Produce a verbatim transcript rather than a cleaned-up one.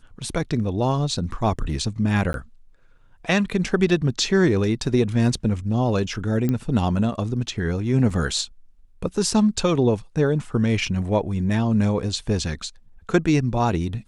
respecting the laws and properties of matter, and contributed materially to the advancement of knowledge regarding the phenomena of the material universe. But the sum total of their information of what we now know as physics could be embodied